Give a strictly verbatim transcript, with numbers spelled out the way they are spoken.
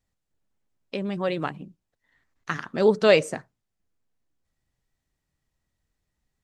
Es mejor imagen. Ajá, me gustó esa.